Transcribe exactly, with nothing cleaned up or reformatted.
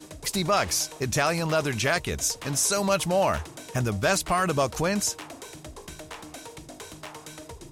sixty bucks, Italian leather jackets, and so much more. And the best part about Quince?